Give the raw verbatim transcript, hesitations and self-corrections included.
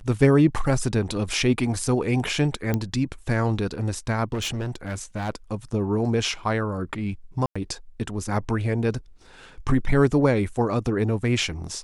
The very precedent of shaking so ancient and deep-founded an establishment as that of the Romish hierarchy might, it was apprehended, prepare the way for other innovations.